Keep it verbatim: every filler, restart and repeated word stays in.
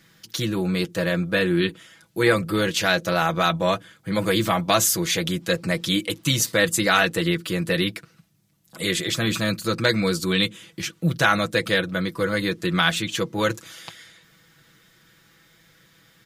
kilométeren belül olyan görcs állt a lábába, hogy maga Ivan Basso segített neki, egy tíz percig állt egyébként Erik, és, és nem is nagyon tudott megmozdulni, és utána tekert be, mikor megjött egy másik csoport.